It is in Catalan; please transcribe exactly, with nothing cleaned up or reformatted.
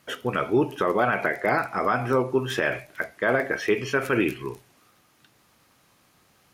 Desconeguts el van atacar abans del concert, encara que sense ferir-lo.